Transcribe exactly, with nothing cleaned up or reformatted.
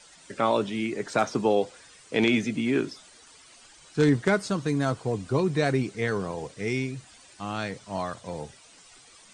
technology accessible and easy to use. So you've got something now called GoDaddy Airo, A I R O.